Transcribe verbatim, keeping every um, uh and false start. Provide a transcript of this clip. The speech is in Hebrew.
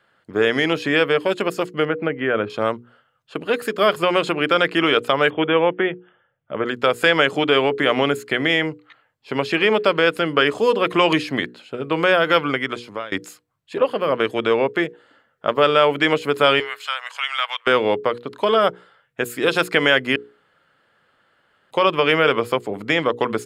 והאמינו שיהיה, ויכול להיות שבסוף באמת נגיע לשם, שברקסיט רך זה אומר שבריטניה כאילו יצאה מהאיחוד האירופי, אבל היא תעשה עם האיחוד האירופי המון הסכמים, שמשאירים אותה בעצם באיחוד רק לא רשמית, שזה דומה אגב נגיד לשוויץ, שהיא לא חברה באיחוד האירופי, אבל העובדים השוויצרים יכולים לעבוד באירופה, כל ה... יש הסכמי הגיר, כל הדברים האלה בסוף עובדים והכל בסדר.